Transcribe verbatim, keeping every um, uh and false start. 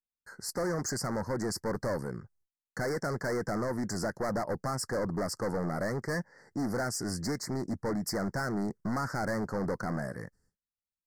Stoją przy samochodzie sportowym. Kajetan Kajetanowicz zakłada opaskę odblaskową na rękę i wraz z dziećmi i policjantami macha ręką do kamery.